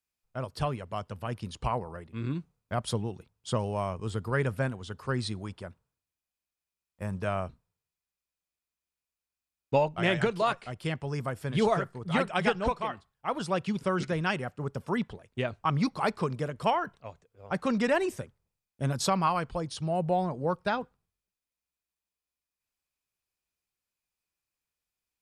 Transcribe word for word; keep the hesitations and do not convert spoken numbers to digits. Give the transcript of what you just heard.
That'll tell you about the Vikings' power rating. Mm-hmm. Absolutely. So uh, it was a great event. It was a crazy weekend. And, uh, well, man, I, good I, luck. I, I can't believe I finished. You are. With, I, I got no cooking. cards. I was like you Thursday night after with the free play. Yeah. I'm you. I couldn't get a card. Oh, oh. I couldn't get anything. And then somehow I played small ball and it worked out.